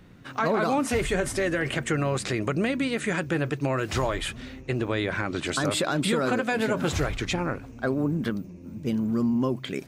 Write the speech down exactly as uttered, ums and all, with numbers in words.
I, I won't say if you had stayed there and kept your nose clean, but maybe if you had been a bit more adroit in the way you handled yourself, I'm sure, I'm sure you could have ended sure. up as Director General. I wouldn't have been remotely